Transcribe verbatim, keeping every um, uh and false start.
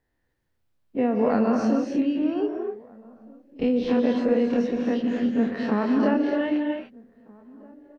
Ja, woanders hinfliegen. Ich habe jetzt überlegt, dass wir vielleicht 'n Flug nach Kraben dann direkt